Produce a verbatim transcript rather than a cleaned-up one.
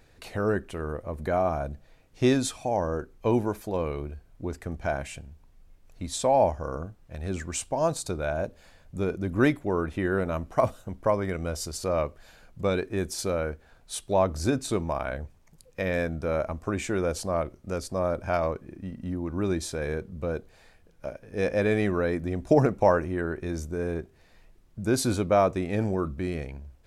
character of God, his heart overflowed with compassion. He saw her, and his response to that, the, the Greek word here, and I'm, prob- I'm probably going to mess this up, but it's uh, splagzizomai, and uh, I'm pretty sure that's not that's not how y- you would really say it, but uh, at any rate, the important part here is that this is about the inward being.